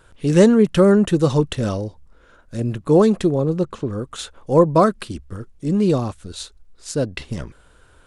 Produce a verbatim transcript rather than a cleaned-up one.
He then returned to the hotel, and going to one of the clerks or barkeeper in the office, said to him,